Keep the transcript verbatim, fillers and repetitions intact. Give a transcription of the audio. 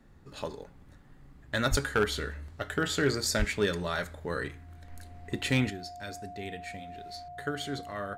the puzzle. And that's a cursor. A cursor is essentially a live query. It changes as the data changes. Cursors are